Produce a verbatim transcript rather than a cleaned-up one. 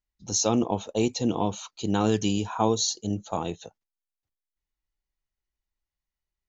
the son of Eitan of Kinaldy House in Fife.